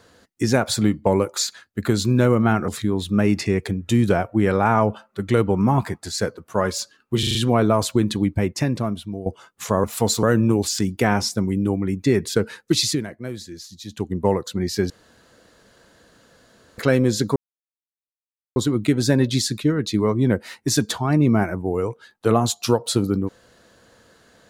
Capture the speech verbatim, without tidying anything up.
is absolute bollocks, because no amount of fuels made here can do that. We allow the global market to set the price, which is why last winter we paid ten times more for our fossil, our own North Sea gas than we normally did. So Rishi Sunak knows this. He's just talking bollocks when he says, the claim is, of course, it would give us energy security. Well, you know, it's a tiny amount of oil. The last drops of the North